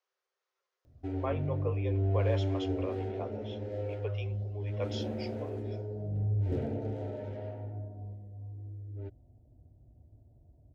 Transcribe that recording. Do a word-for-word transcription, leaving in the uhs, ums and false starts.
Mai no calien quaresmes predicades, ni patir incomoditats sensuals.